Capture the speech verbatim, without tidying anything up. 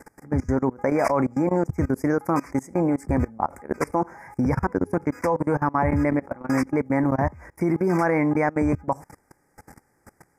जरूर बताइए। और ये न्यूज़ थी दूसरी। दोस्तों हम तीसरी न्यूज़ की बात करें दोस्तों, यहाँ पे दोस्तों टिकटॉक जो है हमारे इंडिया में परमानेंटली बैन हुआ है, फिर भी हमारे इंडिया में एक बहुत